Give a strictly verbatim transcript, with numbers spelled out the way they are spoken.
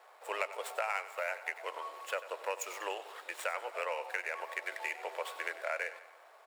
con la costanza e anche con un certo approccio slow, diciamo, però crediamo che nel tempo possa diventare